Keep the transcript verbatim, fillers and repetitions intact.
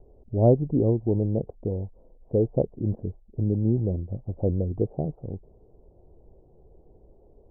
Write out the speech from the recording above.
Why did the old woman next door show such interest in the new member of her neighbour's household?